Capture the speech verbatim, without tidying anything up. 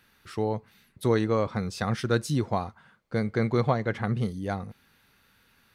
说做一个很详实的计划，跟跟规划一个产品一样。